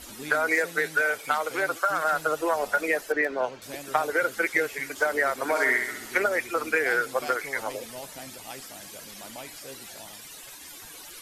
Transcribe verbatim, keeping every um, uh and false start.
ஜாலியா பேச நாலு பேர் தான் அவங்க தனியா தெரியணும், நாலு பேரை சிரிக்க வச்சுக்கிட்டு ஜாலியா அந்த மாதிரி சின்ன வயசுல இருந்து வந்த விஷயம்.